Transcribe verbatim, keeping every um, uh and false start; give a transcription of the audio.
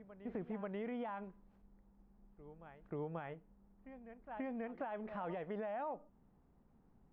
หนังสือพิมพ์วันนี้หรือยังรู้ไหมรู้ไหมเรื่องนั้นกลายเรื่องนั้นกลายเป็นข่าวใหญ่ไปแล้ว